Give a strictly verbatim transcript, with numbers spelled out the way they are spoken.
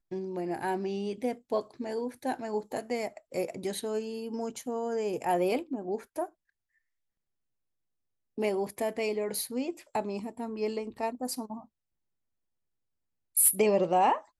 Mm, Bueno, a mí de pop me gusta, me gusta de, eh, yo soy mucho de Adele, me gusta, me gusta Taylor Swift, a mi hija también le encanta, somos, ¿de verdad?